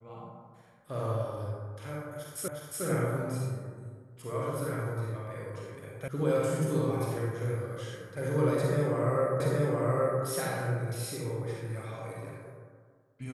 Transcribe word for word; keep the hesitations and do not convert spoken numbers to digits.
呃，它自自然风景主要是自然风景吧，北欧这边。但如果要居住的话，其实不是很合适。但如果来这边玩儿，这边玩儿，夏天的气候会是比较好一点的。